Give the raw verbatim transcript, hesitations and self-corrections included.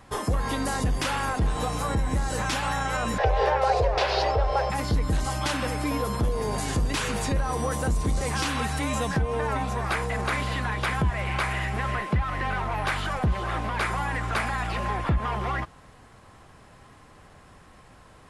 Working nine to five, but earning out of time. My ambition and my action are undefeatable. Listen to the words I speak, they truly feasible. Ambition, I got it. Never doubt that I won't show you. My grind is unmatchable. My work